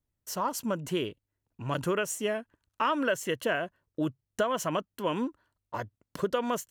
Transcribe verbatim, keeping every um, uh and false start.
Sauce मध्ये मधुरस्य आम्लस्य च उत्तमसमत्वम् अद्भुतम् अस्ति।